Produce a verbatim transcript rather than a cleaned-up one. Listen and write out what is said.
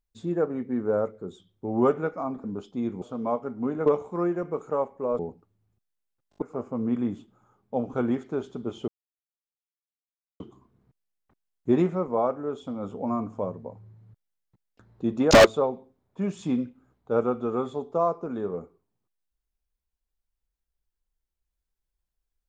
C W P-werkers behoorlik aan kan bestuur word, maak dit moeilik begroeide begraafplaas word vir families om geliefdes te besoek. Hierdie verwaarlosing is onaanvaarbaar. Die D A sal toesien dat dit resultate lewer.